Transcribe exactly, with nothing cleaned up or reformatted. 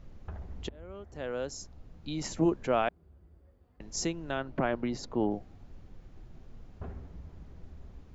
Gerald Terrace, Eastwood Drive, and Xingnan Primary School.